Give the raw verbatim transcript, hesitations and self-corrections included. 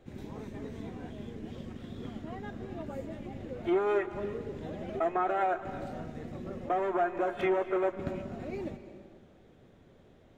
ये हमारा बाबा बांजा शिवा क्लब